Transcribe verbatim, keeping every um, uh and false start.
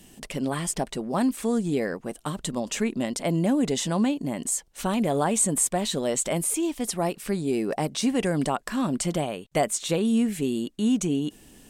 can last up to one full year with optimal treatment and no additional maintenance. Find a licensed specialist and see if it's right for you at Juvederm dot com today. That's J U V E D